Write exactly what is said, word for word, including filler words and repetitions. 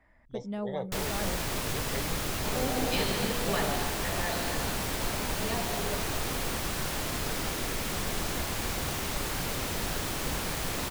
But no one regarded.